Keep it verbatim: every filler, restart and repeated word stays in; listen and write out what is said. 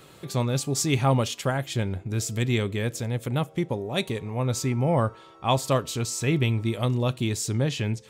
On this, we'll see how much traction this video gets, and if enough people like it and want to see more, I'll start just saving the unluckiest submissions